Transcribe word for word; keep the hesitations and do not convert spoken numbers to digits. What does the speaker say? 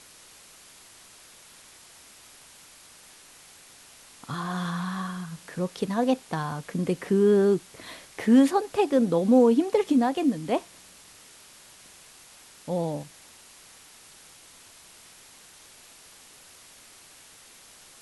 아 그렇긴 하겠다. 근데 그 그 선택은 너무 힘들긴 하겠는데? 어.